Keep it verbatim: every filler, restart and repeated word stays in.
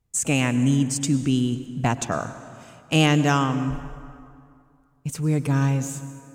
scan needs to be better. And um, it's weird, guys.